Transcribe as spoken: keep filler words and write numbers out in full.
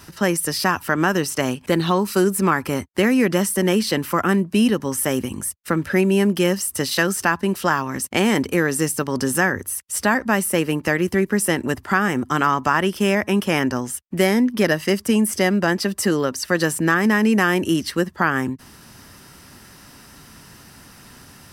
place to shop for Mother's Day than Whole Foods Market. They're your destination for unbeatable savings, from premium gifts to show-stopping flowers and irresistible desserts. Start by saving thirty-three percent with Prime on all body care and candles. Then get a fifteen-stem bunch of tulips for just nine ninety-nine each with Prime.